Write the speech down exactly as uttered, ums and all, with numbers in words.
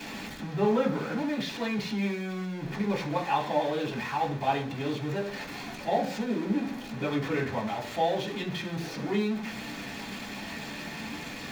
The liver. And let me explain to you pretty much what alcohol is and how the body deals with it. All food that we put into our mouth falls into three